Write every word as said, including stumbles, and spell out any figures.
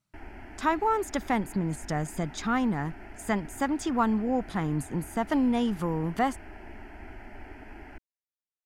Taiwan's defense minister said China sent seventy-one warplanes and seven naval vessels